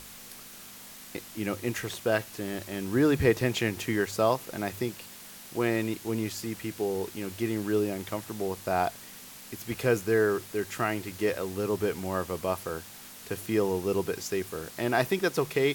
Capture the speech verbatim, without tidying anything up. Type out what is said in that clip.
you know, introspect and, and really pay attention to yourself. And I think when when you see people, you know, getting really uncomfortable with that, it's because they're they're trying to get a little bit more of a buffer to feel a little bit safer. And I think that's okay.